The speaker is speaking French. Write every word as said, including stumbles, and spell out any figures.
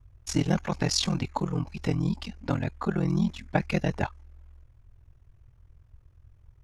C'est l'implantation des colons britanniques dans la colonie du Bacadada.